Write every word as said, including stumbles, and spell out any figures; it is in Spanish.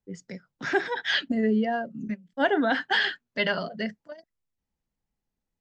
de espejo. Me veía en forma, pero después